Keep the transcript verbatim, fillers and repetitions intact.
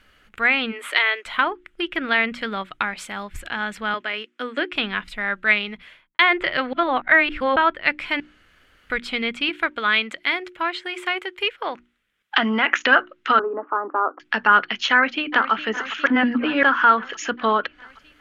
brains and how we can learn to love ourselves as well by looking after our brain. And we'll argue about a opportunity for blind and partially sighted people. And next up, Paulina finds out about a charity that offers free mental health support